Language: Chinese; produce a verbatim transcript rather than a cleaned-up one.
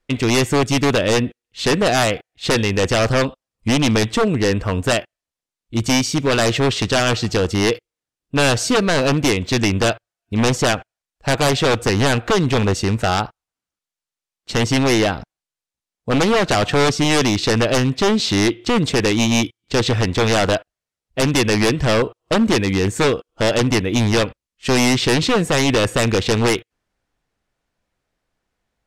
主耶稣基督的恩、神的爱、圣灵的交通与你们众人同在，以及希伯来书十章二十九节，那谢曼恩典之灵的，你们想他该受怎样更重的刑罚？诚心喂养，我们要找出新约里神的恩真实正确的意义，这是很重要的。恩典的源头、恩典的元素和恩典的应用，属于神圣三一的三个身位。